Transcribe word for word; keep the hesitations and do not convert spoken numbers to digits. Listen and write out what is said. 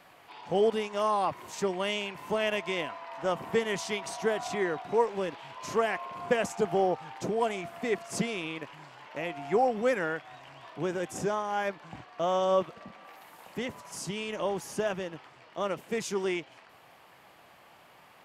Holding off Shalane Flanagan. The finishing stretch here, Portland Track Festival twenty fifteen. And your winner with a time of fifteen oh seven unofficially.